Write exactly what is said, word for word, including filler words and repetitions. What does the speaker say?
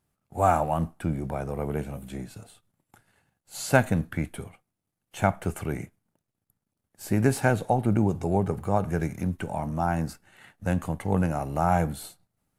Wow, unto you by the revelation of Jesus. Second Peter chapter three. See, this has all to do with the Word of God getting into our minds, then controlling our lives